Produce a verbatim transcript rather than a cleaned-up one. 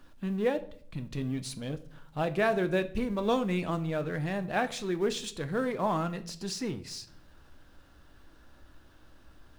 "And yet," continued Smith, "I gather that P. Maloney, on the other hand, actually wishes to hurry on its decease."